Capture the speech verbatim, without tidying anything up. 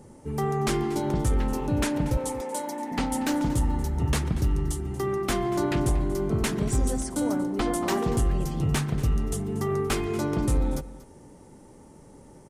This is a Score Weaver audio preview.